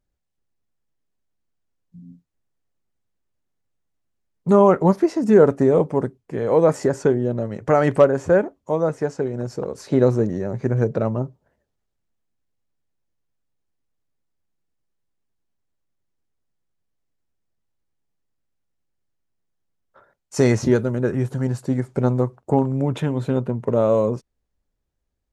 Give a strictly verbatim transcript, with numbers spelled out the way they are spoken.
No, One Piece es divertido porque Oda sí hace bien a mí. Para mi parecer, Oda sí hace bien esos giros de guión, giros de trama. Sí, sí, yo también, yo también estoy esperando con mucha emoción a temporada dos.